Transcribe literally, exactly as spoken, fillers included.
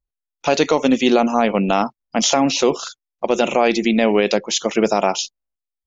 Paid â gofyn i fi lanhau hwnna, mae'n llawn llwch, a byddai'n rhaid i fi newid a gwisgo rhywbeth arall.